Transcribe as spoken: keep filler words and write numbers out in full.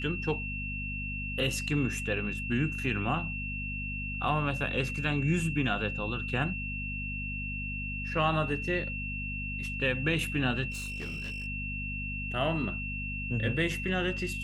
gittim. Çok eski müşterimiz. Büyük firma. Ama mesela eskiden yüz bin adet alırken şu an adeti işte beş bin adet istiyorum dedi. Tamam mı? Hı hı. E beş bin adet istiyorum.